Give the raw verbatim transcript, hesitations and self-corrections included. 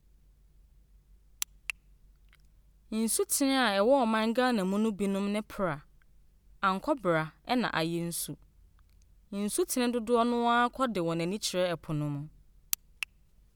Nsutene a ɛwɔ ɔman Ghana mu no binom ne Pra, Ankɔbra ɛna Aye nsu. Nsutene dodow no ara kɔ de wɔn ani kyerɛ ɛpo no mu.